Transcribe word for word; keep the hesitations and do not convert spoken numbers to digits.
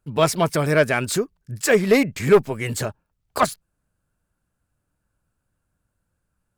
बसमा चढेर जान्छु, जहिल्यै ढिलो पुगिन्छ। कस्तो